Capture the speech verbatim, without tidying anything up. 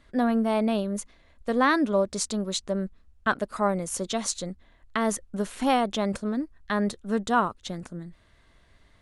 Knowing their names, the landlord distinguished them, at the coroner's suggestion, as the fair gentleman and the dark gentleman.